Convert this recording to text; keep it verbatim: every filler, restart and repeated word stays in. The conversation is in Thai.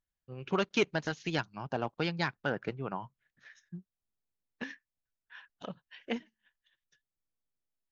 อืมธุรกิจมันจะเสี่ยงเนาะแต่เราก็ยังอยากเปิดกันอยู่เนาะเอ๊ะ